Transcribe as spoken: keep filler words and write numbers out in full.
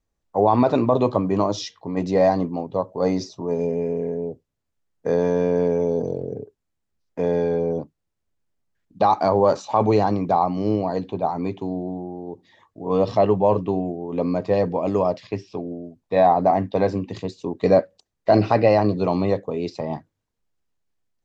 هو عامة برضو كان بيناقش كوميديا يعني بموضوع كويس و آه، آه، دع... هو أصحابه يعني دعموه وعيلته دعمته، وخاله برضو لما تعب وقال له هتخس وبتاع، لا أنت لازم تخس وكده. كان حاجة يعني درامية كويسة يعني.